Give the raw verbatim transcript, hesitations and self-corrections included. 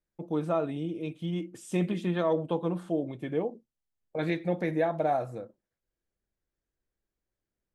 uma coisa ali em que sempre esteja algo tocando fogo, entendeu? Pra gente não perder a brasa.